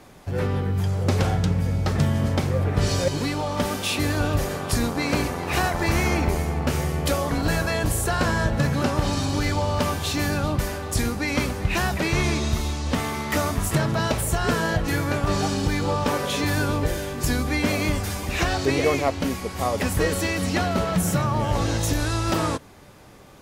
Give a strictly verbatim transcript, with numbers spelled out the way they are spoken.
We want you to be happy. Don't live inside the gloom. We want you to be happy. Come step outside your room. We want you to be happy. So you don't have to use the powder. 'Cause this is your song too.